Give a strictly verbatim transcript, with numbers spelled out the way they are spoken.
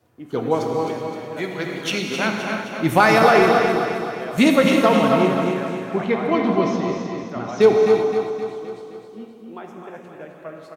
que eu gosto muito, vivo repetindo, né? E vai ela aí. Viva de tal maneira, porque quando você nasceu, mais interatividade para isso.